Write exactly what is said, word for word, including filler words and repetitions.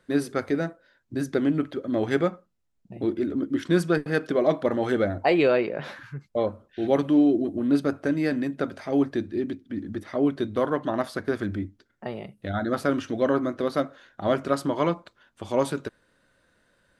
نسبة كده، نسبة منه بتبقى موهبة. ايوه وال- مش نسبة، هي بتبقى الأكبر موهبة يعني. ايوه ايوه. اه، وبرضو والنسبة التانية إن أنت بتحاول تد... إيه، بت... بتحاول تتدرب مع نفسك كده في البيت. ايوه يعني مثلا مش مجرد ما أنت مثلا عملت رسمة غلط فخلاص أنت